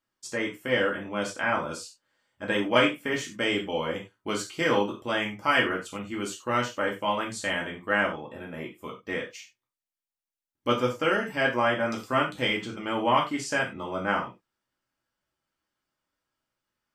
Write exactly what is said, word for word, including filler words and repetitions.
State Fair in West Allis, and a Whitefish Bay boy was killed playing pirates when he was crushed by falling sand and gravel in an eight-foot ditch. But the third headline on the front page of the Milwaukee Sentinel announced,